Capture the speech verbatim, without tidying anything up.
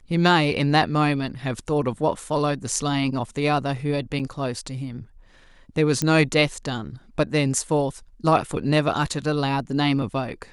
He may, in that moment, have thought of what followed the slaying of the other who had been close to him. There was no death done, but thenceforth Lightfoot never uttered aloud the name of Oak,